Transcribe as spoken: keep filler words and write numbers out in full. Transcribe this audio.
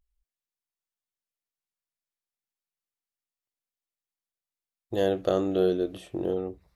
Yani ben de öyle düşünüyorum.